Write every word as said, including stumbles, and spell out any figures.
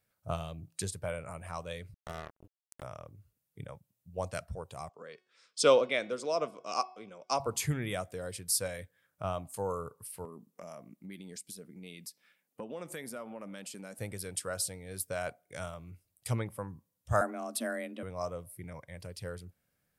um, just dependent on how they, um, um, you know, want that port to operate. So again, there's a lot of, uh, you know, opportunity out there, I should say, um, for, for um, meeting your specific needs. But one of the things I want to mention that I think is interesting is that um, coming from prior military and doing a lot of, you know, anti-terrorism,